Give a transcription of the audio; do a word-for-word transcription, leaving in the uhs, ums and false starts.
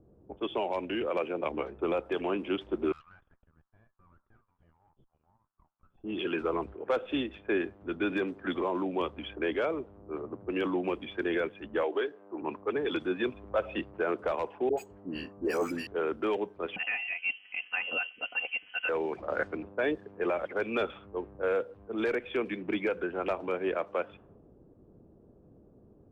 se sont rendus à la gendarmerie. Cela témoigne juste de et les alentours. Passy, c'est le deuxième plus grand Louma du Sénégal. Le premier Louma du Sénégal, c'est Diaoubé, tout le monde connaît. Et le deuxième, c'est Passy. C'est un carrefour qui relie euh, deux routes nationales. La R N cinq et la R N neuf. Donc, euh, l'érection d'une brigade de gendarmerie à Passy